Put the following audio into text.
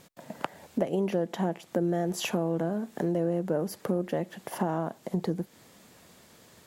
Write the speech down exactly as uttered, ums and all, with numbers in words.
The angel touched the man's shoulder, and they were both projected far into the